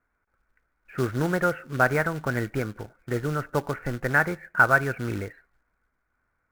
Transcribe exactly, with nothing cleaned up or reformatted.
Sus números variaron con el tiempo, desde unos pocos centenares a varios miles.